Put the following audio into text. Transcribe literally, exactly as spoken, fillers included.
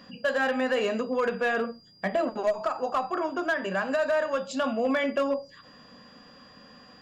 గీత గారి మీద ఎందుకు ఓడిపోయారు అంటే ఒక ఒకప్పుడు ఉంటుందండి రంగా గారు వచ్చిన మూమెంట్